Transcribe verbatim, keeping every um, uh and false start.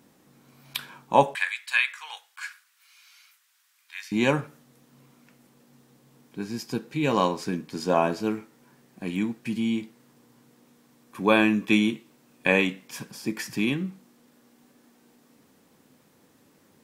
Okay, take a look. This here, this is the P L L synthesizer, a U P D twenty-eight sixteen.